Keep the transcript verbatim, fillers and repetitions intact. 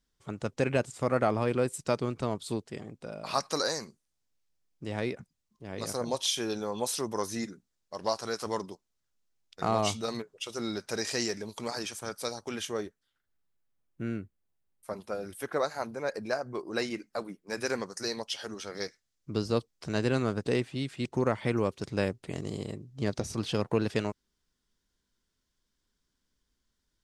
فانت بترجع تتفرج على الهايلايتس بتاعته وانت مبسوط يعني انت. حتى الان. دي حقيقة. دي حقيقة مثلا فعلا. ماتش مصر والبرازيل أربعة ثلاثة برضو، الماتش اه. ده من الماتشات التاريخيه اللي ممكن الواحد يشوفها يتصالح كل شويه. امم. فانت الفكره بقى احنا عندنا اللعب قليل قوي، نادرا ما بتلاقي ماتش حلو شغال. بالظبط، نادرا ما بتلاقي فيه في كورة حلوة بتتلعب، يعني دي ما بتحصلش غير كل فين